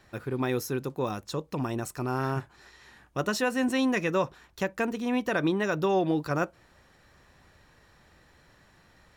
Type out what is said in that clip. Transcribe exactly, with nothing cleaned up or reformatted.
振る舞いをするとこはちょっとマイナスかな。私は全然いいんだけど、客観的に見たらみんながどう思うかな。